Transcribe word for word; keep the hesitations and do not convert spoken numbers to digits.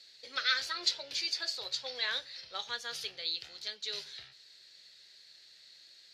马上冲去厕所冲凉，然后换上新的衣服，这样就